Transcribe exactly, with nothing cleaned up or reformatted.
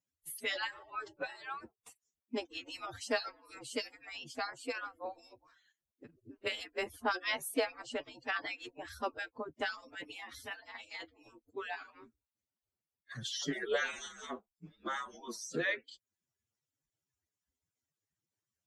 ספירת עוד בעלות, נגיד אם עכשיו הוא יושב עם האישה שלו והוא בפרסיה, מה שנקרא, נגיד מחבק אותה או מניח עליה יד מול כולם. השאלה מה הוא עוסק?